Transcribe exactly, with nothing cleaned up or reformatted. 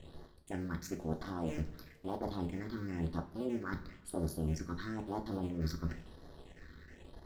จังหวัดสุโขทัยและประธานคณะทำงานขับเคลื่อนวัดส่งเสริมสุขภาพและทำลายมลสุขภาพ